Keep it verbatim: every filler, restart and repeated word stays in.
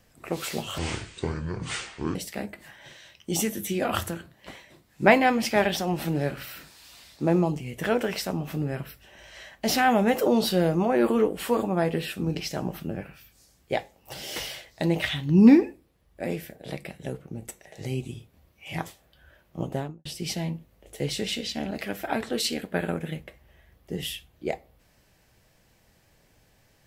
Klokslag. Eens kijken. Je ziet het hier achter. Mijn naam is Karin Stammer van der Werf. Mijn man die heet Roderick Stammer van der Werf. En samen met onze mooie roedel vormen wij dus familie Stammer van der Werf. Ja. En ik ga nu even lekker lopen met Lady. Ja. Want de dames die zijn, de twee zusjes zijn lekker even uitlogeren bij Roderick. Dus ja.